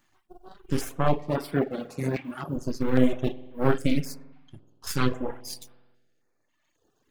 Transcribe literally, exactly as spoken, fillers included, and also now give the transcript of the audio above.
The small cluster of volcanic mountains is oriented northeast and southwest.